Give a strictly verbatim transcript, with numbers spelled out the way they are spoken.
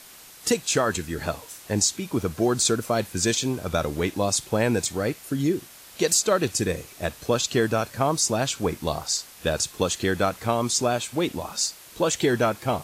Take charge of your health and speak with a board-certified physician about a weight loss plan that's right for you. Get started today at plushcare.com slash weight loss. That's plushcare.com slash weight loss. plushcare dot com